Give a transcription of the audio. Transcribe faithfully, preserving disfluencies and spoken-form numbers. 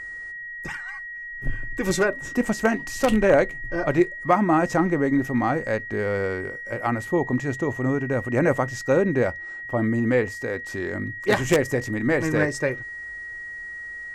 Det forsvandt. Det forsvandt sådan der, ikke? Ja. Og det var meget tankevækkende for mig, at, øh, at Anders Fogh kom til at stå for noget af det der, fordi han har jo faktisk skrevet den der fra en minimalstat til, øh, ja. socialstat til minimalstat. minimalstat.